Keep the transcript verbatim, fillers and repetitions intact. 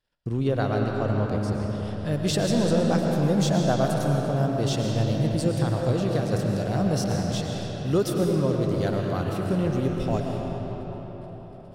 روی روند کار ما بگذاریم. بیشتر از این مزاحم وقتتون نمیشم، دعوتتون میکنم به شنیدن این اپیزود. تنها خواهشی که ازتون دارم مثل همیشه لطف کنین ما رو به دیگران معرفی کنین روی پاد